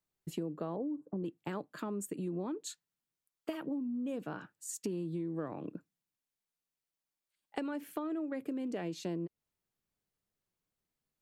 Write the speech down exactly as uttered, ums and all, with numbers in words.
with your goal, on the outcomes that you want, that will never steer you wrong. And my final recommendation,